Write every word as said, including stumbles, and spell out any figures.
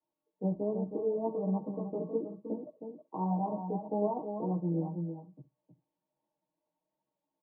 Prozedurak bermatuko sortu zen arartekoa erakundeak.